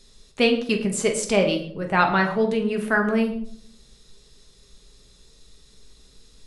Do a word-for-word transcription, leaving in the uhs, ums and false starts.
Think you can sit steady without my holding you firmly?